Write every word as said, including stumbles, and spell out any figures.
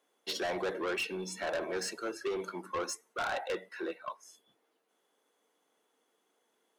English-language versions had a musical theme composed by Ed Kelleyhouse.